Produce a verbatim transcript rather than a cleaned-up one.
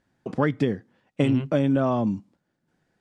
right there. And, mm-hmm. and, um,